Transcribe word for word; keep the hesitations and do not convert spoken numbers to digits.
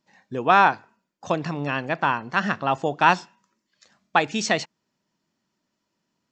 หรือว่าคนทำงานก็ตามถ้าหากเราโฟกัสไปที่ชัย